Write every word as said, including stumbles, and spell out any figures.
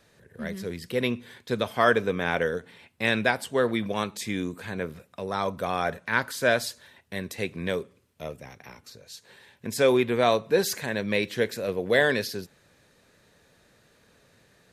right? Mm-hmm. So he's getting to the heart of the matter. And that's where we want to kind of allow God access and take note of that access. And so we developed this kind of matrix of awarenesses.